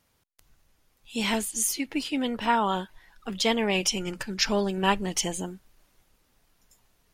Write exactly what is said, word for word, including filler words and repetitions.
He has the superhuman power of generating and controlling magnetism.